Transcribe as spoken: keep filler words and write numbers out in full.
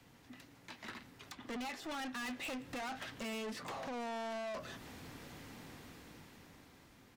The next one I picked up is called